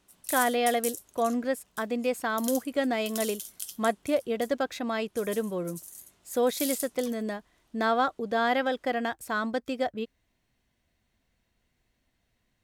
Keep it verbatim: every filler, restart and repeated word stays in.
കാലയളവിൽ കോൺഗ്രസ് അതിന്റെ സാമൂഹിക നയങ്ങളിൽ മദ്ധ്യ ഇടതുപക്ഷമായി തുടരുമ്പോഴും, സോഷ്യലിസത്തിൽ നിന്ന് നവ ഉദാരവൽക്കരണ സാമ്പത്തിക വീക്ഷണത്തിലേക്ക് മാറിയപ്പോൾ,